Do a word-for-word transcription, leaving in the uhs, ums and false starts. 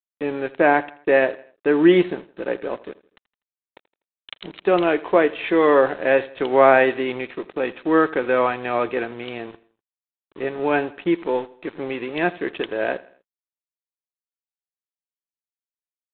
in the fact that the reason that I built it. I'm still not quite sure as to why the neutral plates work, although I know I'll get a million in one people giving me the answer to that.